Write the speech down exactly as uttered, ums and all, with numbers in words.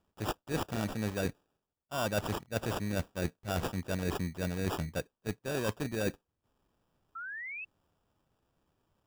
this, this connection is like, ah, I got this, got this enough, like, past from generation to generation, but it does, I think, like,